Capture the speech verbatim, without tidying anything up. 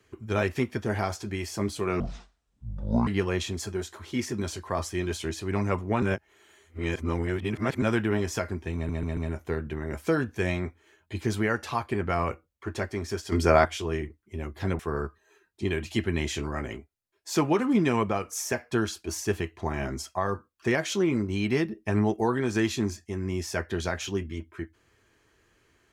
that I think that there has to be some sort of regulation so there's cohesiveness across the industry. So we don't have one that, you know, another doing a second thing and, and, and a third doing a third thing, because we are talking about protecting systems that actually, you know, kind of for, you know, to keep a nation running. So what do we know about sector-specific plans? Are they actually needed, and will organizations in these sectors actually be prepared